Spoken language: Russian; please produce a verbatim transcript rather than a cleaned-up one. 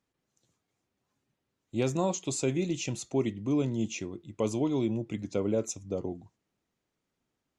Я знал, что с Савельичем спорить было нечего, и позволил ему приготовляться в дорогу.